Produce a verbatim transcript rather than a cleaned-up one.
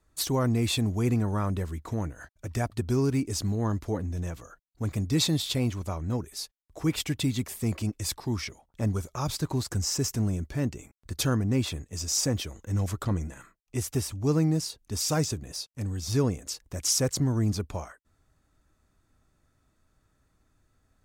To our nation waiting around every corner, adaptability is more important than ever. When conditions change without notice, quick strategic thinking is crucial. And with obstacles consistently impending, determination is essential in overcoming them. It's this willingness, decisiveness, and resilience that sets Marines apart.